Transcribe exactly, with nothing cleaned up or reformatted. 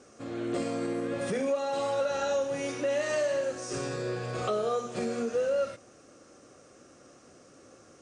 Through all our weakness, on through the